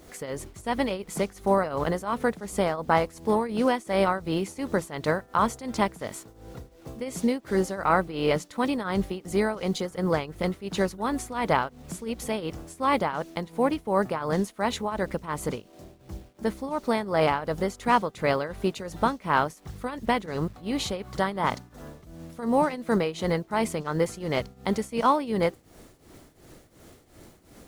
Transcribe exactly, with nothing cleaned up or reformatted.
seven eight six four zero and is offered for sale by Explore U S A R V Supercenter, Austin, Texas. This new cruiser R V is twenty-nine feet zero inches in length and features one slide-out, sleeps eight, slide-out, and forty-four gallons fresh water capacity. The floor plan layout of this travel trailer features bunkhouse, front bedroom, U-shaped dinette. For more information and pricing on this unit, and to see all units,